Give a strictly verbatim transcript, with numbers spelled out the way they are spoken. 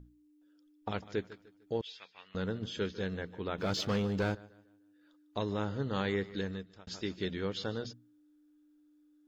Artık o sapanların sözlerine kulak asmayın da, Allah'ın ayetlerini tasdik ediyorsanız,